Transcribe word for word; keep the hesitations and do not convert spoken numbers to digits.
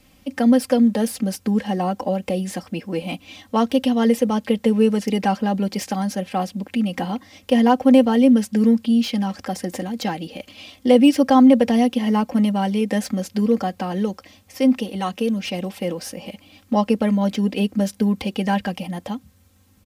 कम अज़ कम दस मजदूर हलाक और कई ज़ख्मी हुए हैं। वाक़े के हवाले से बात करते हुए वज़ीर दाखिला बलूचिस्तान सरफराज बुगटी ने कहा कि हलाक होने वाले मजदूरों की शनाख्त का सिलसिला जारी है। लवीज़ हुकाम ने बताया कि हलाक होने वाले दस मजदूरों का ताल्लुक सिंध के इलाके नौशहरो फेरोज से है। मौके पर मौजूद एक मजदूर ठेकेदार का कहना था,